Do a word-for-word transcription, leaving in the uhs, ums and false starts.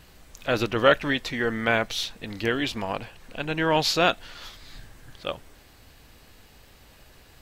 as a directory to your maps in Garry's Mod, and then you're all set. So